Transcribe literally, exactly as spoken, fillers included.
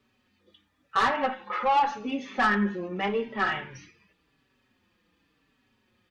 I have crossed these sands many times.